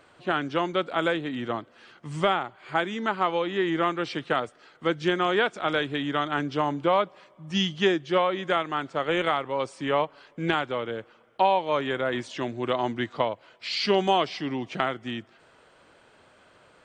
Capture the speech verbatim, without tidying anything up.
که انجام داد علیه ایران و حریم هوایی ایران را شکست و جنایت علیه ایران انجام داد دیگه جایی در منطقه غرب آسیا نداره. آقای رئیس جمهور آمریکا، شما شروع کردید